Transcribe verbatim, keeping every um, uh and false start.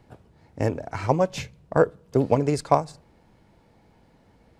And how much are one of these cost?